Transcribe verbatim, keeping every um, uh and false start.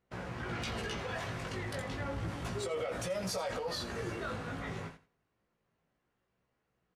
So I've got ten cycles.